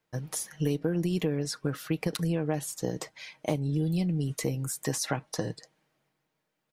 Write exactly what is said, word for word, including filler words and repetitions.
Labor leaders were frequently arrested and union meetings disrupted.